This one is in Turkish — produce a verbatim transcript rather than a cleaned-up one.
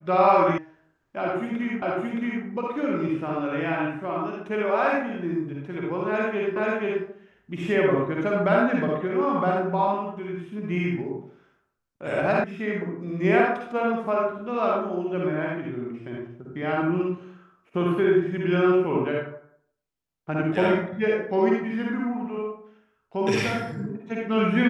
daha ya çünkü ya çünkü bakıyorum insanlara yani şu anda telefon herkesin elinde telefon herkes herkes bir şeye bakıyor. Tabii ben de bakıyorum ama ben bağımlılık derecesinde değil bu. Ee, her şey ne yaptıklarının farkındalar mı onu da merak ediyorum işte. Yani bunun sosyal etkisi bir nasıl olacak? Hani Yani Covid bize, Covid bize bir vurdu. Covid'den teknoloji